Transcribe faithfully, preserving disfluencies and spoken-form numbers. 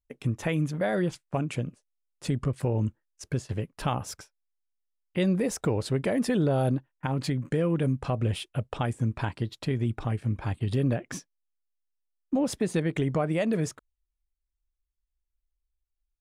that contains various functions to perform specific tasks. In this course, we're going to learn how to build and publish a Python package to the Python package index. More specifically, by the end of this